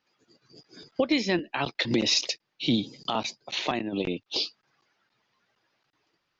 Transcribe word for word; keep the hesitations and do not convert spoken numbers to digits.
"What is an alchemist?" he asked finally.